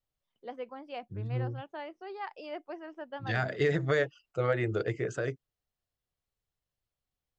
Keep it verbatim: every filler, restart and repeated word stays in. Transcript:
La secuencia es primero Mm, salsa de soya y después salsa ya, tamarindo. y después tamarindo. Es que, ¿sabes?